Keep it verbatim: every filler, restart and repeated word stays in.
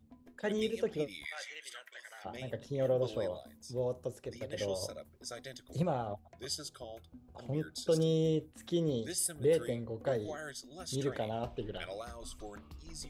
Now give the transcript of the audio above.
仮にいるときは、なんか金曜ロードショーをぼーっとつけてたけど、今、本当に月に れいてんごかい見るかなってぐらい。